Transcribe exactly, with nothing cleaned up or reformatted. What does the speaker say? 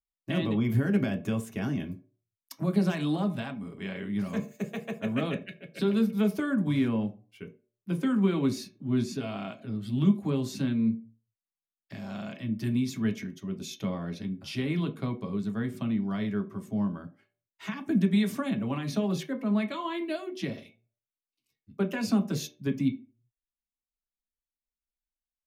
No, and, but we've heard about Dill Scallion. Well, because I love that movie. I, you know, I wrote it. So the the third wheel, sure. the third wheel was was uh, it was Luke Wilson uh, and Denise Richards were the stars, and Jay Lacopo, who's a very funny writer performer, happened to be a friend. And when I saw the script, I'm like, oh, I know Jay, but that's not the the deep